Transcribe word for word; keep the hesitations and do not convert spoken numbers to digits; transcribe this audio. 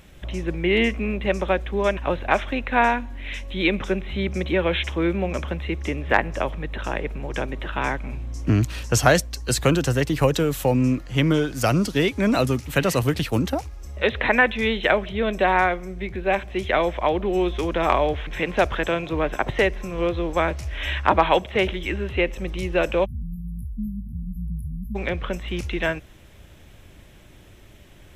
Diese milden Temperaturen aus Afrika, die im Prinzip mit ihrer Strömung im Prinzip den Sand auch mittreiben oder mittragen. Das heißt, es könnte tatsächlich heute vom Himmel Sand regnen? Also fällt das auch wirklich runter? Es kann natürlich auch hier und da, wie gesagt, sich auf Autos oder auf Fensterbrettern sowas absetzen oder sowas. Aber hauptsächlich ist es jetzt mit dieser doch im Prinzip, die dann